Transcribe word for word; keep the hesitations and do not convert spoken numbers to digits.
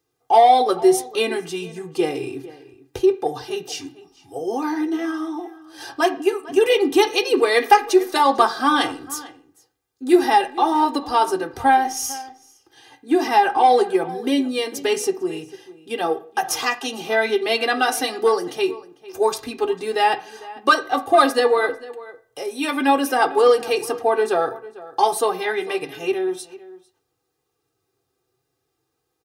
all of this energy you gave, people hate you more now. Like you, you didn't get anywhere. In fact, you fell behind. You had all the positive press. You had all of your minions basically, you know, attacking Harry and Meghan. I'm not saying Will and Kate forced people to do that. But of course there were, you ever notice that Will and Kate supporters are also Harry and Meghan haters?